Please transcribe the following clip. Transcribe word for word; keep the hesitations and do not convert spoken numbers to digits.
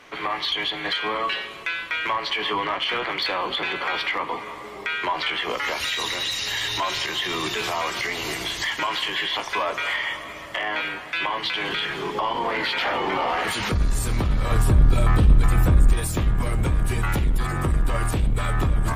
Monsters in this world. Monsters who will not show themselves and who cause trouble. Monsters who abduct children. Monsters who devour dreams. Monsters who suck blood. And monsters who always tell lies.